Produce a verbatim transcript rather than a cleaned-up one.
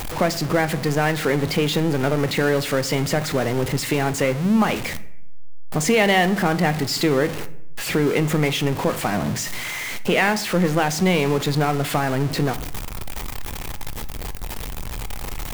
requested graphic designs for invitations and other materials for a same-sex wedding with his fiancée, Mike. Well, C N N contacted Stewart through information in court filings. He asked for his last name, which is not in the filing, to know.